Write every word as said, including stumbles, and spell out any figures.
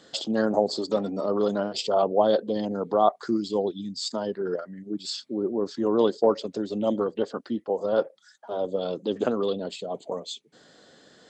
Aaron Holtz has done a really nice job. Wyatt Danner, Brock Kuzel, Ian Snyder. I mean, we just we, we feel really fortunate. There's a number of different people that have uh, they've done a really nice job for us.